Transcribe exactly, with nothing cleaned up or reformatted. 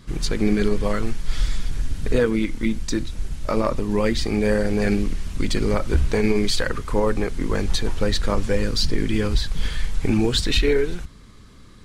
It's like in the middle of Ireland. Yeah, we, we did a lot of the writing there, and then we did a lot of the, then when we started recording it, we went to a place called Vale Studios in Worcestershire, is it?